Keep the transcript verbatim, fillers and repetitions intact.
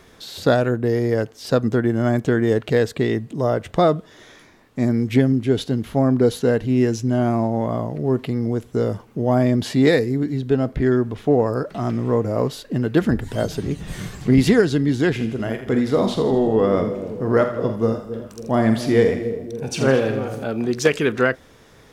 Saturday at seven thirty to nine thirty at Cascade Lodge Pub. And Jim just informed us that he is now uh, working with the Y M C A. He, he's been up here before on the Roadhouse in a different capacity. He's here as a musician tonight, but he's also uh, a rep of the Y M C A. That's right. I'm, I'm the executive director.